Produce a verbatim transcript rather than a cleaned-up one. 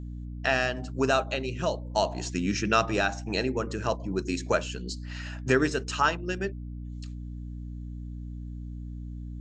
and without any help. Obviously, you should not be asking anyone to help you with these questions. There is a time limit